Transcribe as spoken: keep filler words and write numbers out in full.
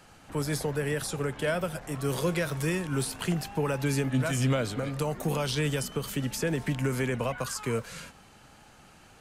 Poser son derrière sur le cadre et de regarder le sprint pour la deuxième place. Une des images, même oui. D'encourager Jasper Philipsen et puis de lever les bras parce que